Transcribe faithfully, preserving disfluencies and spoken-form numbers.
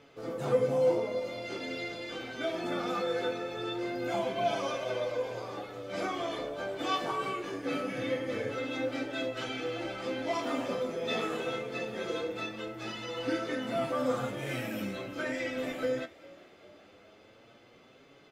No more. No darling. No more. No more. Walk on me. Walk on me. You can come on me, baby.